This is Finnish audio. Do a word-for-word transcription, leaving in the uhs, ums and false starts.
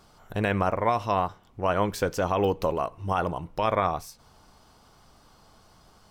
enemmän rahaa vai onko se, että sä haluat olla maailman paras?